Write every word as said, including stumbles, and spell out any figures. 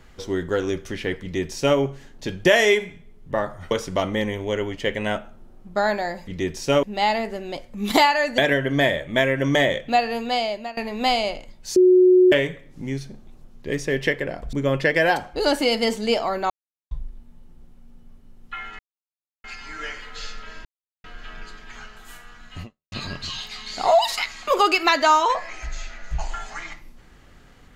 So we greatly appreciate if you did so. Today, requested by many, what are we checking out? Burner. If you did so. Matter the ma matter the matter the mad. Matter the mad. Matter the mad. Matter the mad. Hey, music. They said check it out. We're gonna check it out. We're gonna see if it's lit or not. Oh shit! I'm gonna go get my dog.